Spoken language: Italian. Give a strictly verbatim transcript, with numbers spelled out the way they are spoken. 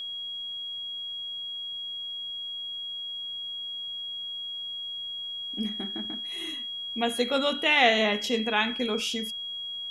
Ma secondo te c'entra anche lo shift?